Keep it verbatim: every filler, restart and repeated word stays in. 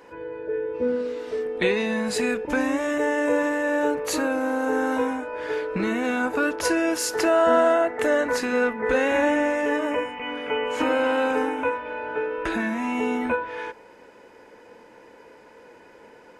Is it better never to start than to bear the pain?